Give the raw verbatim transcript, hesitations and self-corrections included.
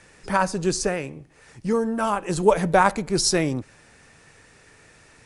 passage is saying. You're not, is what Habakkuk is saying.